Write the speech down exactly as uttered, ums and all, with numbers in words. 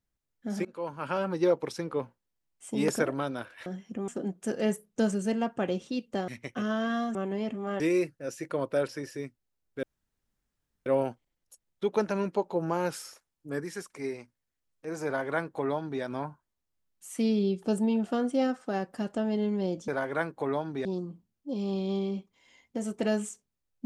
Ajá, Cinco, ajá, me lleva por cinco. Y es cinco. hermana. Ah, hermoso. Ento- Entonces es la parejita. Ah, hermano y hermana. Sí, así como tal, sí, sí. Pero tú cuéntame un poco más. Me dices que eres de la Gran Colombia, ¿no? Sí, pues mi infancia fue acá también en Medellín. De la Gran Colombia. Eh, nosotras